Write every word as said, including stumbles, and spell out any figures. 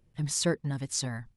I'm certain of it, sir.